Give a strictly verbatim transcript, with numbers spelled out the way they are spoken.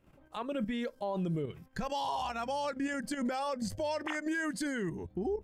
I'm gonna be on the moon. Come on, I'm on Mewtwo Mountain. Spawn me a Mewtwo. Ooh.